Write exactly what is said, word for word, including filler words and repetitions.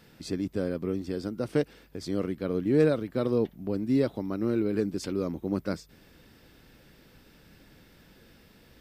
Oficialista de la provincia de Santa Fe, el señor Ricardo Olivera. Ricardo, buen día. Juan Manuel Belén, te saludamos. ¿Cómo estás?